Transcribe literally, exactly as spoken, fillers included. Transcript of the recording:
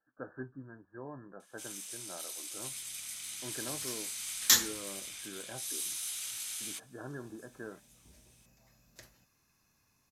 Das sind Dimensionen, das fällt dann die Kinnlade runter. Und genauso für, für Erdbeben. Wir haben hier um die Ecke